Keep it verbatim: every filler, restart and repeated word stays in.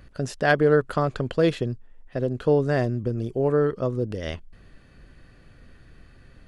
Constabular contemplation had until then been the order of the day.